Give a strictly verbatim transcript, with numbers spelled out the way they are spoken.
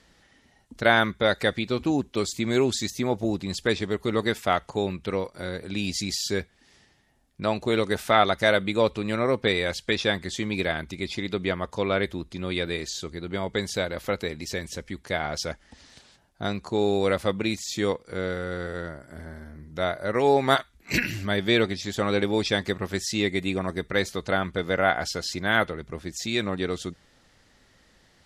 Trump ha capito tutto, stimo i russi, stimo Putin, specie per quello che fa contro eh, l'ISIS, non quello che fa la cara bigotta Unione Europea, specie anche sui migranti, che ci ridobbiamo accollare tutti noi adesso, che dobbiamo pensare a fratelli senza più casa. Ancora Fabrizio eh, da Roma, ma è vero che ci sono delle voci, anche profezie, che dicono che presto Trump verrà assassinato, le profezie non glielo so.